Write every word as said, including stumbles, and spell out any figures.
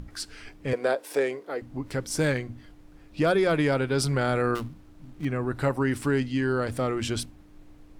And that thing, I kept saying, yada, yada, yada, doesn't matter. You know, recovery for a year, I thought it was just